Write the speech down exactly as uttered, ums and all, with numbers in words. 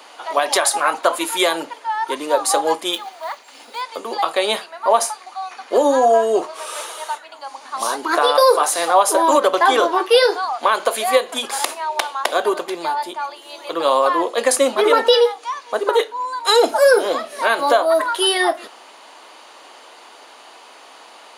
Wild charge, mantap Vivian. Jadi nggak bisa multi. Aduh, kayaknya. Awas. Oh. Mantap. Pasen, awas. Aduh, double kill. Mantap Vivian. Ti. Aduh, tapi mati. Aduh, aduh. Eh, gas nih, mati. Mati nih. Mati, mati. Mm. Mm. Mantap. Double kill.